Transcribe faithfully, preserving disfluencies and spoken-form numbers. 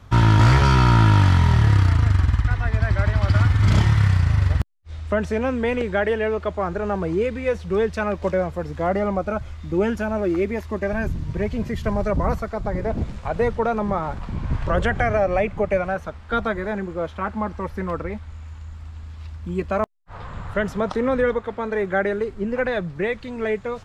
Friends ಇನ್ನೊಂದು main ಈ ಗಾಡಿಯಲ್ಲಿ ಹೇಳ್ಬೇಕಪ್ಪ ಅಂದರೆ ನಮ್ಮ A B S dual channel ಕೊಟ್ಟಿದ್ದಾನೆ ಫ್ರೆಂಡ್ಸ್. ಗಾಡಿಯಲ್ಲಿ ಮಾತ್ರ dual channel A B S ಕೊಟ್ಟಿದ್ದಾನೆ. ಬ್ರೇಕಿಂಗ್ ಸಿಸ್ಟಮ್ ಮಾತ್ರ ಭಾಳ ಸಖತ್ತಾಗಿದೆ. ಅದೇ ಕೂಡ ನಮ್ಮ ಪ್ರೊಜೆಕ್ಟರ್ ಲೈಟ್ ಕೊಟ್ಟಿದ್ದಾನೆ, ಸಖತ್ತಾಗಿದೆ. ನಿಮ್ಗೆ ಸ್ಟಾರ್ಟ್ ಮಾಡಿ ತೋರಿಸ್ತೀನಿ ನೋಡಿರಿ ಈ ಥರ ಫ್ರೆಂಡ್ಸ್. ಮತ್ತು ಇನ್ನೊಂದು ಹೇಳ್ಬೇಕಪ್ಪ ಅಂದರೆ ಈ ಗಾಡಿಯಲ್ಲಿ ಹಿಂದ್ಗಡೆ ಬ್ರೇಕಿಂಗ್ ಲೈಟು